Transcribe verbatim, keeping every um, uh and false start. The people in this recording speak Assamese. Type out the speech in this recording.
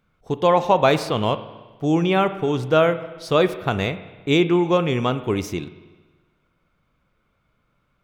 সোতৰশ বাইছ চনত পূৰ্ণিয়াৰ ফৌজদাৰ চইফ খানে এই দুৰ্গ নিৰ্মাণ কৰিছিল।